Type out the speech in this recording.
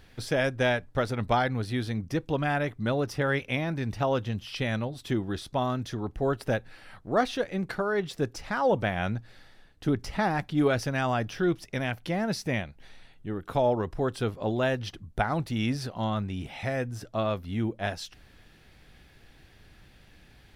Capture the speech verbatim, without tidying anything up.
said that President Biden was using diplomatic, military, and intelligence channels to respond to reports that Russia encouraged the Taliban to attack U S and allied troops in Afghanistan. You recall reports of alleged bounties on the heads of U S